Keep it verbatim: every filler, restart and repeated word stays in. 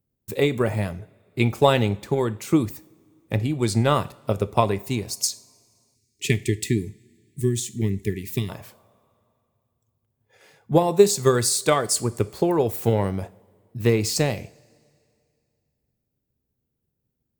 Abraham, inclining toward truth, and he was not of the polytheists. Chapter two, verse one thirty-five. While this verse starts with the plural form, they say,